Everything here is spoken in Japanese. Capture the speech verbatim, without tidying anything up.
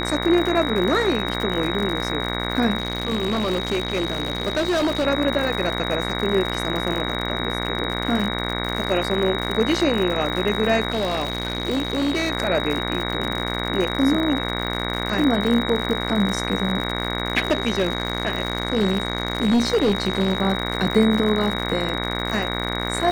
搾乳トラブルない人もいるんですよ。はい、うん、ママの経験談だと。私はもうトラブルだらけだったから搾乳期様々だったんですけど、はい、だからそのご自身がどれぐらいかは産んでからでいいと思うね。そこで、はい、今リンク送ったんですけどビジョン、はい、そうです。に種類治療があ電動があって、はい、最